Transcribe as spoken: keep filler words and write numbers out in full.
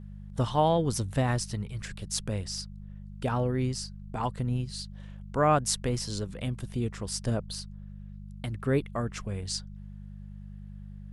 The hall was a vast and intricate space. Galleries, balconies, broad spaces of amphitheatral steps, and great archways.